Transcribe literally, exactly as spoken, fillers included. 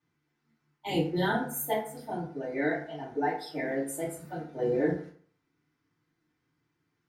A blonde saxophone player and a black haired saxophone player